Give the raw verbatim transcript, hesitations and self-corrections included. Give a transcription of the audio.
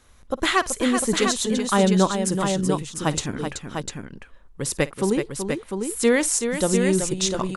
But perhaps in the suggestion I am not sufficiently high-turned. Respectfully, Respectfully, Cirrus W. Hitchcock.